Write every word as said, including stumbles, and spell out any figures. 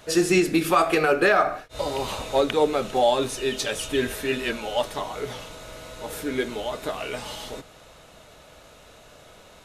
Disease be fucking Odell. Oh, although my balls itch, I still feel immortal. I feel immortal.